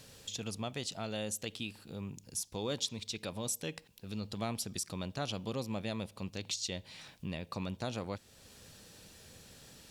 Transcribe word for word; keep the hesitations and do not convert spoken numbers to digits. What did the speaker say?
jeszcze rozmawiać, ale z takich um, społecznych ciekawostek wynotowałem sobie z komentarza, bo rozmawiamy w kontekście komentarza właśnie